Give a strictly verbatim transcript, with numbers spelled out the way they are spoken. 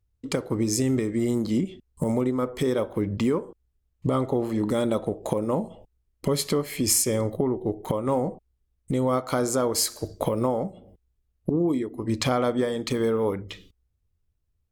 yita ku bizimbe bingi omuli Mapeera ku ddyo, Bank of Uganda ku kkono, Post Office enkulu ku kkono ne Workers House ku kkono, wuuyo ku bitaala bya Entebbe Road.